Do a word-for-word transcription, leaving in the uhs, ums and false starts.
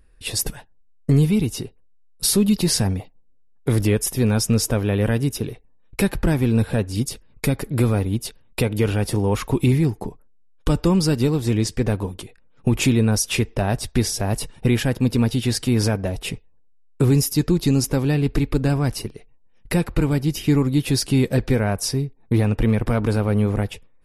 Не верите? Судите сами. В детстве нас наставляли родители. Как правильно ходить, как говорить, как держать ложку и вилку. Потом за дело взялись педагоги. Учили нас читать, писать, решать математические задачи. В институте наставляли преподаватели. Как проводить хирургические операции, я, например, по образованию врач,